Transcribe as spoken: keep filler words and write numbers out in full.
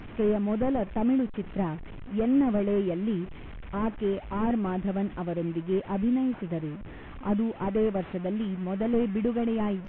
ಕೆಯ ಮೊದಲ ತಮಿಳು ಚಿತ್ರ ಎನ್ನವಳೆಯಲ್ಲಿ ಆಕೆ ಆರ್ ಮಾಧವನ್ ಅವರೊಂದಿಗೆ ಅಭಿನಯಿಸಿದರು. ಅದು ಅದೇ ವರ್ಷದಲ್ಲಿ ಮೊದಲೇ ಬಿಡುಗಡೆಯಾಯಿತು.